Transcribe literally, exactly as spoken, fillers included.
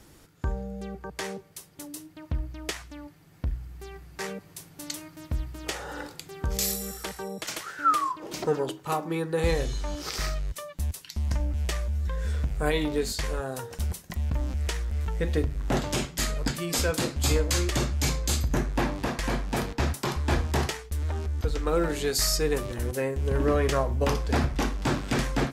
Almost popped me in the head. Alright, you just uh, hit the a piece of it gently, because the motors just sit in there. They, they're really not bolted.